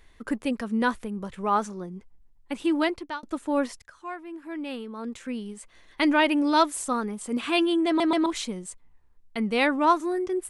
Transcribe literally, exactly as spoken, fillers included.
could think of nothing but Rosalind, and he went about the forest carving her name on trees, and writing love sonnets and hanging them on bushes. And there Rosalind and